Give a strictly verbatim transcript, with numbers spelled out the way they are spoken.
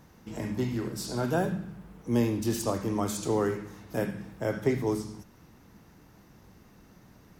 ambiguous. And I don't mean just like in my story that uh, people